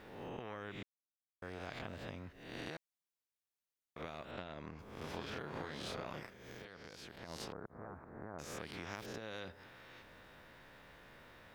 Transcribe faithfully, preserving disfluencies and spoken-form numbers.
or that kind of thing. About um, the books are recording about like therapist or counselor. It's like you have to